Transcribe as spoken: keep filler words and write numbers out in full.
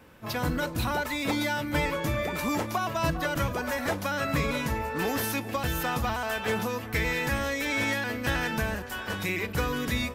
जनथारिया में धूपवा जरवले बानी मुस पर सवार होके आई अंगना हे गौरी।